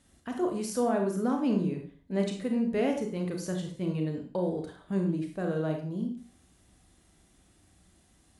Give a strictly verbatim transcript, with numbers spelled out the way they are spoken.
I thought you saw I was loving you, and that you couldn't bear to think of such a thing in an old, homely fellow like me.